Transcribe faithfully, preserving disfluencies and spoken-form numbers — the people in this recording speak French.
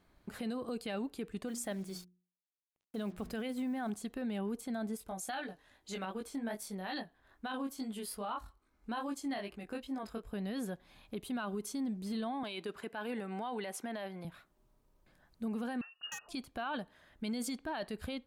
créneau au cas où, qui est plutôt le samedi. Et donc pour te résumer un petit peu mes routines indispensables, j'ai ma routine matinale, ma routine du soir, ma routine avec mes copines entrepreneuses, et puis ma routine bilan et de préparer le mois ou la semaine à venir. Donc vraiment, qui te parle, mais n'hésite pas à te créer